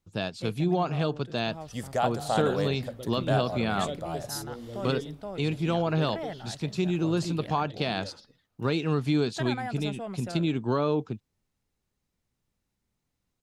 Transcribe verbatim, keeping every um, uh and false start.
with that. So if you want help with that, You've got I would to certainly to love to help you out. But even if you don't want to help, just continue to listen to the podcast, rate and review it so we can continue, continue to grow.